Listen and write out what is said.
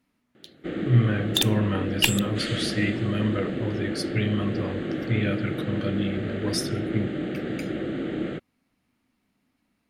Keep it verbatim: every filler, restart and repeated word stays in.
McDormand is an associate member of the Experimental Theatre Company in West Virginia.